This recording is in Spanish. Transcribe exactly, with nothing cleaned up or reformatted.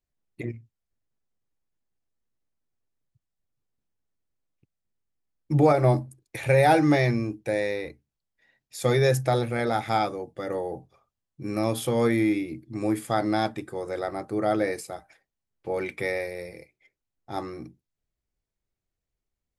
Bueno, realmente soy de estar relajado, pero no soy muy fanático de la naturaleza porque am,